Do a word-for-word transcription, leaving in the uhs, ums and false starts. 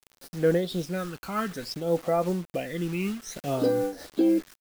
Donation's not on the cards. That's no problem by any means. Um,